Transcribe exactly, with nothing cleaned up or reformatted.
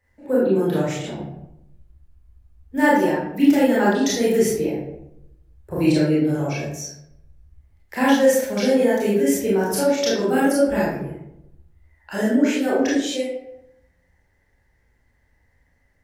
ciepłem i mądrością. Nadia, witaj na magicznej wyspie, powiedział jednorożec. Każde stworzenie na tej wyspie ma coś, czego bardzo pragnie, ale musi nauczyć się